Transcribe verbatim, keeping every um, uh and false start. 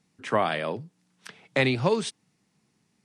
trial, and he hosts